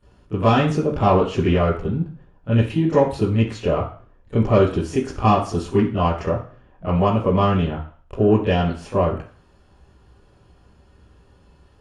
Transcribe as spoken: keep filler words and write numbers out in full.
The veins of the pellet should be opened, and a few drops of mixture, composed of six parts of sweet nitra and one of ammonia, poured down its throat.